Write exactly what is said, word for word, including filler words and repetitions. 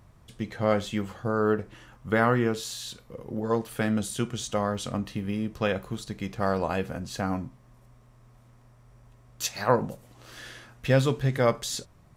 because you've heard various world-famous superstars on T V play acoustic guitar live and sound terrible. Piezo pickups